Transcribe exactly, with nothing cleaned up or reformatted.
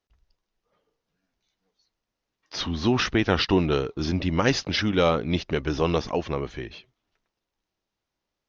Zu so später Stunde sind die meisten Schüler nicht mehr besonders aufnahmefähig.